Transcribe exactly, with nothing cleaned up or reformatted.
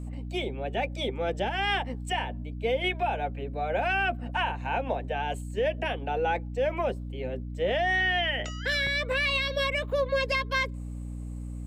কি মজা কি মজা, চারদিকেই বরফে বরফ। আহা মজা আসছে, ঠান্ডা লাগছে, মস্তি হচ্ছে। ভাই আমারও খুব মজা পাচ্ছে।